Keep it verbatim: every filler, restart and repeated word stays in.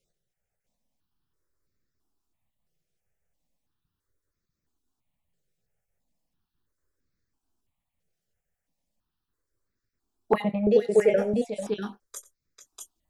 Un indizio?